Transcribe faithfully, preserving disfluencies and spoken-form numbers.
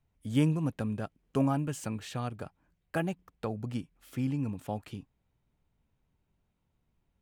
ꯌꯦꯡꯕ ꯃꯇꯝꯗ ꯇꯣꯉꯥꯟꯕ ꯁꯪꯁꯥꯔꯒ ꯀꯟꯅꯦꯛ ꯇꯧꯕꯒꯤ ꯐꯤꯂꯤꯡ ꯑꯃ ꯐꯥꯎꯈꯤ꯫